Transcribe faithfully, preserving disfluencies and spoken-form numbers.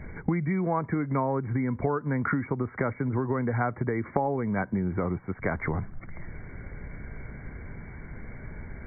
We do want to acknowledge the important and crucial discussions we're going to have today following that news out of Saskatchewan.